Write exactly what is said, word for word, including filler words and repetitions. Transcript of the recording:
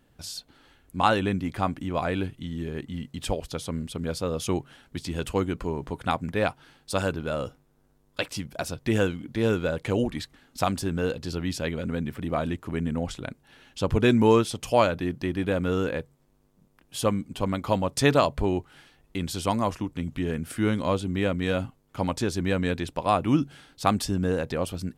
meget elendige kamp i Vejle i, i, i torsdag, som, som jeg sad og så. Hvis de havde trykket på, på knappen der, så havde det været rigtig, altså det havde, det havde været kaotisk, samtidig med, at det så viser sig ikke at være nødvendigt, fordi Vejle ikke kunne vinde i Nordsjælland. Så på den måde, så tror jeg, det, det er det der med, at som, som man kommer tættere på en sæsonafslutning, bliver en fyring også mere og mere, kommer til at se mere og mere desperat ud, samtidig med, at det også var sådan